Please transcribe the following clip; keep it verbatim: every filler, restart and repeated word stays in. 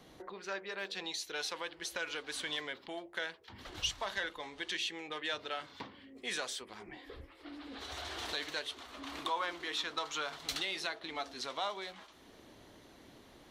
Zabierać ani stresować, wystarczy, że wysuniemy półkę, szpachelką wyczyścimy do wiadra i zasuwamy. Tutaj widać, gołębie się dobrze w niej zaklimatyzowały.